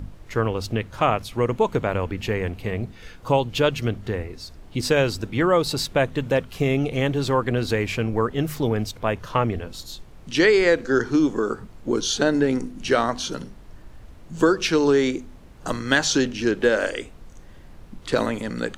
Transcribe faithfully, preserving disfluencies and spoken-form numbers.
Journalist Nick Kotz wrote a book about L B J and King called Judgment Days. He says the Bureau suspected that King and his organization were influenced by communists. J. Edgar Hoover was sending Johnson virtually a message a day telling him that